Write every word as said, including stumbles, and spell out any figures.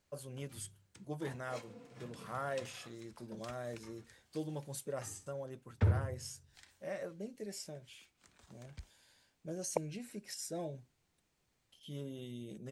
Estados Unidos governado pelo Reich e tudo mais, e toda uma conspiração ali por trás. É, é bem interessante, né? Mas assim, de ficção, que